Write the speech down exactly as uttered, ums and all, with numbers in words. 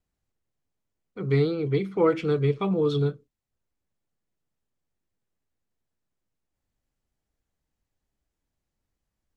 É bem, bem forte, né? Bem famoso, né?